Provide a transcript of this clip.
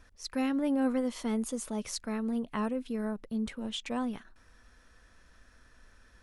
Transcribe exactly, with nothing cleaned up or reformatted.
Scrambling over the fence is like scrambling out of Europe into Australia.